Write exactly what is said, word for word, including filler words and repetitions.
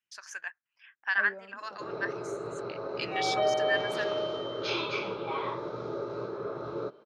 الشخص ده. فأنا عندي اللي أيوه. هو أول ما أحس إن الشخص ده مثلًا